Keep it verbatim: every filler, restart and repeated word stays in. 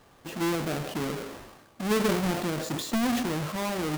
Real back here, you're going to have to have substantially higher